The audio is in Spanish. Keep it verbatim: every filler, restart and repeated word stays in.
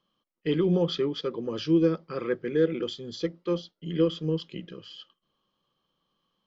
El humo se usa como ayuda a repeler los insectos y los mosquitos.